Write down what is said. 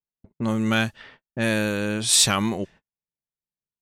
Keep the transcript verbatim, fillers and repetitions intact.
når vi eh, kommer opp